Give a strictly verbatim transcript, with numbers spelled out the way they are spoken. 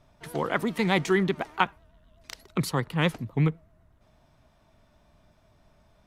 for everything I dreamed about. I, I'm sorry, can I have a moment?